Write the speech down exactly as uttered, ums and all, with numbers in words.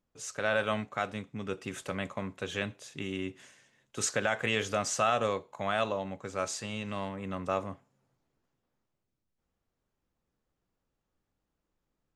se calhar era um bocado incomodativo também com muita gente e tu se calhar querias dançar ou com ela ou uma coisa assim e não, e não dava.